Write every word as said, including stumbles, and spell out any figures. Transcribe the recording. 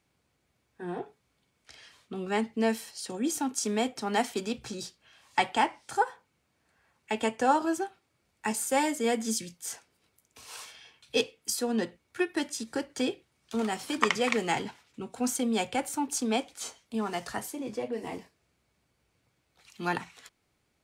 Hein? Donc vingt-neuf sur huit centimètres, on a fait des plis à quatre, à quatorze, à seize et à dix-huit. Et sur notre plus petit côté, on a fait des diagonales. Donc on s'est mis à quatre centimètres et on a tracé les diagonales. Voilà.